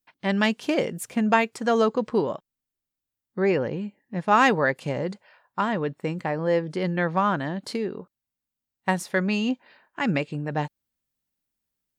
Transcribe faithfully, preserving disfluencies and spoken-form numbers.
and my kids can bike to the local pool. Really, if I were a kid, I would think I lived in nirvana, too. As for me, I'm making the best.